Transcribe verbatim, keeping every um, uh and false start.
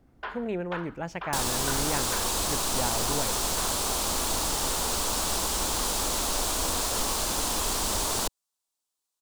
พรุ่งนี้เป็นวันหยุดราชการนะมีอย่างหยุดยาวด้วย